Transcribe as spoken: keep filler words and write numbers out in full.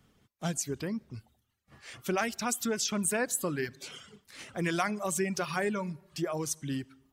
als wir denken. Vielleicht hast du es schon selbst erlebt. Eine lang ersehnte Heilung, die ausblieb.